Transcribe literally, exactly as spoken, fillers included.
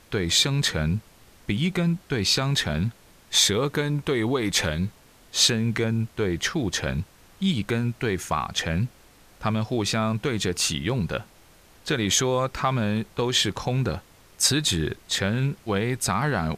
对生辰，鼻根对相辰，舌根对未辰，身根对处辰，意根对法辰，它们互相对着起用的。这里说它们都是空的，此指辰为杂染